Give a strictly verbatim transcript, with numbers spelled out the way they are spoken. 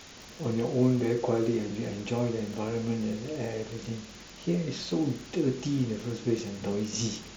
on your own very quietly and you enjoy the environment and the air everything here is so dirty in the first place and noisy